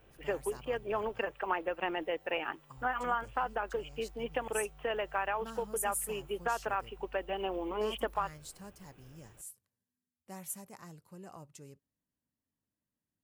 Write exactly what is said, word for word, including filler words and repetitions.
execuție, eu nu cred că mai devreme de trei ani. Noi am lansat, dacă știți, niște proiectele care au scopul de a fluidiza traficul pe D N unu, niște pat. درصد الکل آبجوی